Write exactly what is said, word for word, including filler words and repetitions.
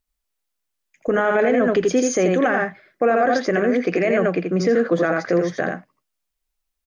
Kuna aga lennukid sisse ei tule, pole varsti enam ühtegi lennukit, mis õhku saaks tõusta.